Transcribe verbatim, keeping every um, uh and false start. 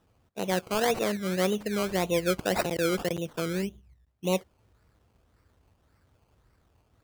مدارپارا جان هنگامی که ما زد روز را شب روز را میخوانیم نت